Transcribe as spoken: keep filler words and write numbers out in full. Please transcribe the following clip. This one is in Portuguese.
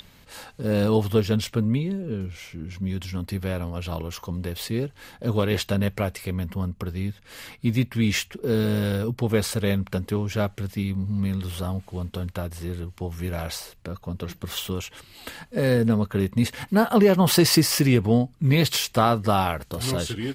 Uh, houve dois anos de pandemia, os, os miúdos não tiveram as aulas como deve ser, agora este ano é praticamente um ano perdido, e dito isto, uh, o povo é sereno, portanto eu já perdi uma ilusão que o António está a dizer, o povo virar-se para, contra os professores, uh, não acredito nisso. Não, aliás, não sei se isso seria bom neste estado da arte, ou não seja, seria,